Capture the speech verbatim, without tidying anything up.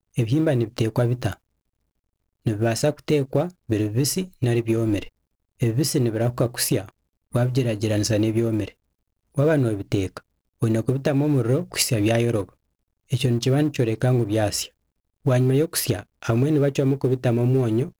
Ebihimba nibitekwa bita? Nibibaasa kutekwa biri bibisi nari byomere. Ebibisi nibirahuka kusya wabigerageranisa n'ebyomere. Waba noobiteeka oine kubitamu omuriro kuhisya byayoroba. Ekyo nikiba nikyoreka ngu byasya. Wanyuma y'okusya abamwe nibacwamu kubitamu omwonyo